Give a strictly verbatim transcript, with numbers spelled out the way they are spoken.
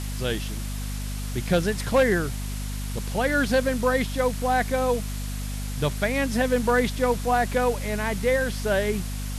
because it's clear the players have embraced Joe Flacco, the fans have embraced Joe Flacco, and I dare say